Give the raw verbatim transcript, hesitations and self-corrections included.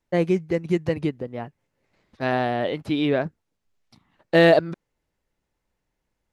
جدا جدا جدا يعني. فانت ايه بقى؟ آه،